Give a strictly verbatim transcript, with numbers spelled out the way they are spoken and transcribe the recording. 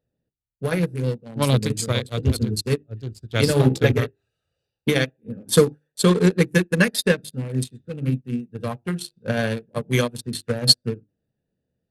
why have they all gone Well, I separal did say I, I hospitals in the did state? I did You suggest know, that to like, uh, her. yeah, you know, so so uh, like the, the next steps now is she's going to meet the the doctors. Uh, uh, we obviously stressed that